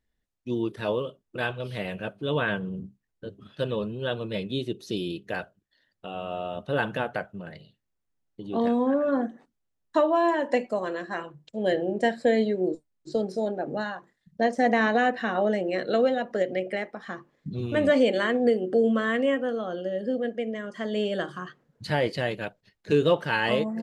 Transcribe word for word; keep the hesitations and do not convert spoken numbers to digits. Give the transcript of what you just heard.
อยู่แถวรามคำแหงครับระหว่างถนนรามคำแหงยี่สิบสี่กับเอ่อพระรามเก้าตัดใหม่จะอยู่อ๋แถวอเพราะว่าแต่ก่อนนะคะเหมือนจะเคยอยู่โซนโซนแบบว่ารัชดาลาดพร้าวอะไรเงี้ยแล้วเวลาเปิดในแกร็บอะค่ะอืมันจะเห็ม นร้านหนึ่งปูม้าเนี่ยตลอดเลยคือมันเป็นแนวทะเลเหรอคะใช่ใช่ครับคือเขาขาอ๋อย